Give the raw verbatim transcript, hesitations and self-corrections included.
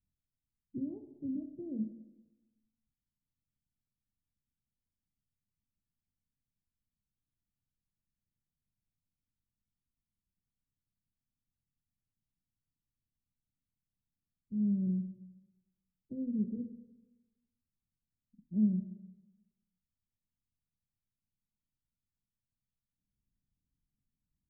Biết, tôi biết chứ. Ừ, tôi thì tôi ừ,